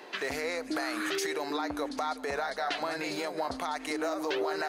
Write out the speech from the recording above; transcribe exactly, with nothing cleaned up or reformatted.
The headbang, treat them like a bop it. I got money in one pocket, other one